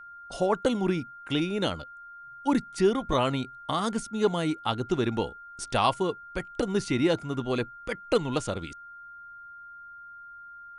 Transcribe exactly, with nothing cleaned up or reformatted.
Hotel മുറി ക്ലീനാണ്, ഒരു ചെറുപ്രാണി ആകസ്മികമായി അകത്ത് വരുമ്പോ സ്റ്റാഫ് പെട്ടെന്ന് ശരിയാക്കുന്നത് പോലെ പെട്ടെന്നുള്ള സർവീസ്.